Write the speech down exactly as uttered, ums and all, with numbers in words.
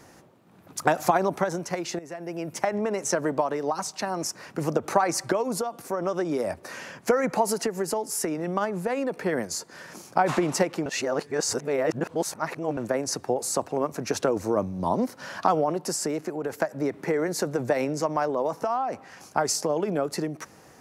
Uh, final presentation is ending in ten minutes, everybody. Last chance before the price goes up for another year. Very positive results seen in my vein appearance. I've been taking the vein support supplement for just over a month. I wanted to see if it would affect the appearance of the veins on my lower thigh. I slowly noted improvement